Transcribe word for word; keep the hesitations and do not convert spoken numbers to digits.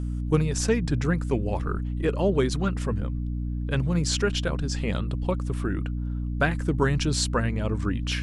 When he essayed to drink the water, it always went from him, and when he stretched out his hand to pluck the fruit, back the branches sprang out of reach.